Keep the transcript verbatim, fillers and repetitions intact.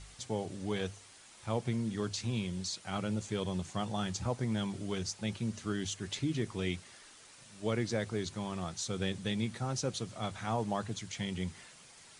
with helping your teams out in the field on the front lines, helping them with thinking through strategically what exactly is going on. So they, they need concepts of, of how markets are changing.